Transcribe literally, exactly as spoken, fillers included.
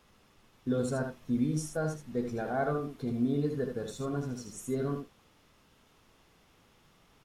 Los activistas declararon que miles de personas asistieron.